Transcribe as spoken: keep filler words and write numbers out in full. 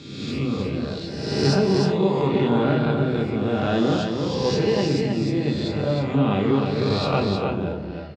Es algo un poco que no hay que años, o sea, hay instituciones que están mayor que la espalda.